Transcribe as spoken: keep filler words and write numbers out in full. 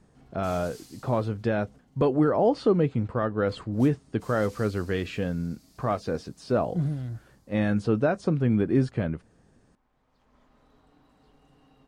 uh, cause of death. But we're also making progress with the cryopreservation process itself. Mm-hmm. And so that's something that is kind of